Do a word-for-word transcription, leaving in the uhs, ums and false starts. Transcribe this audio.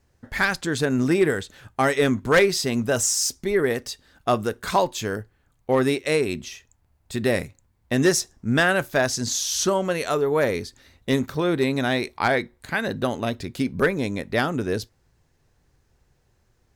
pastors and leaders are embracing the spirit of the culture or the age today. And this manifests in so many other ways, including, and I, I kind of don't like to keep bringing it down to this,